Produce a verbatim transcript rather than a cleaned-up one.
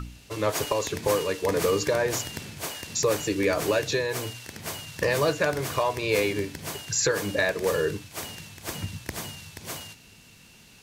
enough to false report like one of those guys. So let's see, we got legend, and let's have him call me a certain bad word.